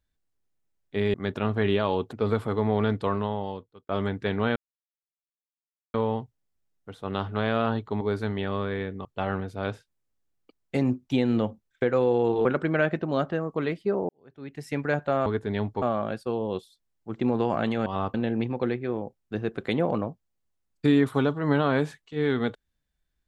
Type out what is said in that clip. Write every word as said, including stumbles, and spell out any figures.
eh, me transferí a otro. Entonces fue como un entorno totalmente nuevo, personas nuevas y como que ese miedo de no adaptarme, ¿sabes? Entiendo. Pero ¿fue la primera vez que te mudaste de un colegio o estuviste siempre hasta Como que tenía un poco, ah, esos últimos dos años ah, en el mismo colegio desde pequeño o no? sí, fue la primera vez que me